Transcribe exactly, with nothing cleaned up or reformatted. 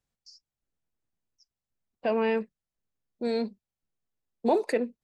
تمام. مم. ممكن.